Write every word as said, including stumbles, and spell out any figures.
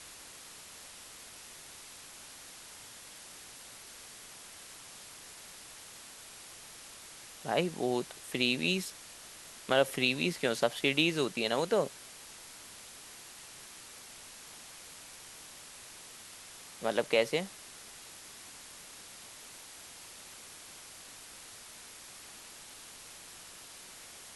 भाई वो फ्रीवीज, मतलब फ्रीवीज क्यों, सब्सिडीज होती है ना वो तो। मतलब कैसे?